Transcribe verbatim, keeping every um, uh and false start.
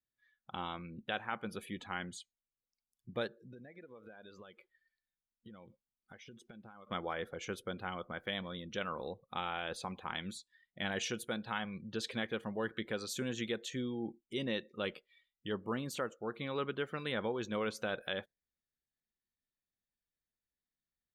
Um, that happens a few times. But the negative of that is like, you know, I should spend time with my wife. I should spend time with my family in general uh, sometimes. And I should spend time disconnected from work, because as soon as you get too in it, like your brain starts working a little bit differently. I've always noticed that if